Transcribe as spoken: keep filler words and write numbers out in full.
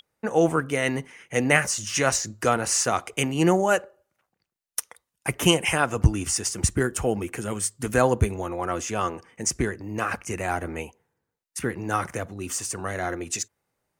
and over again, and that's just gonna suck. And you know what? I can't have a belief system. Spirit told me, because I was developing one when I was young, and Spirit knocked it out of me. Spirit knocked that belief system right out of me. Just